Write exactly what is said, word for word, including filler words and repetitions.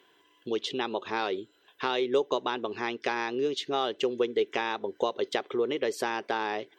មួយឆ្នាំមកហើយហើយលោកក៏បានបង្ហាញការងឿងឆ្ងល់ជុំវិញដីកាបង្គាប់ឲ្យចាប់ខ្លួននេះដោយសារតែ